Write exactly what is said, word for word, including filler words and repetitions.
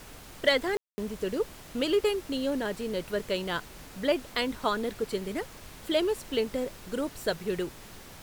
ప్రధాన నిందితుడు militant neo Nazi network అయిన బ్లడ్ అండ్ హానర్ కు చెందిన ఫ్లెమిష్ స్ప్లింటర్ గ్రూప్ సభ్యుడు.